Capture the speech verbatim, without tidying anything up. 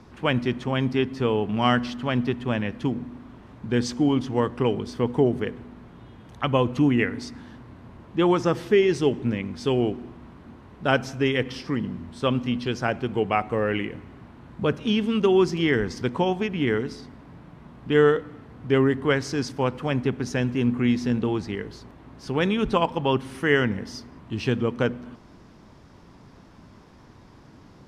twenty twenty to March twenty twenty-two, the schools were closed for COVID, about two years. There was a phase opening, so that's the extreme. Some teachers had to go back earlier. But even those years, the COVID years, their, their request is for a twenty percent increase in those years. So when you talk about fairness, you should look at